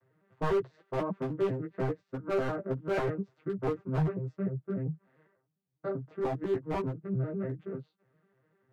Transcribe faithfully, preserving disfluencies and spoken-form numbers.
It's far from being the case that they're advanced through both knowing the same thing and through being one in their natures.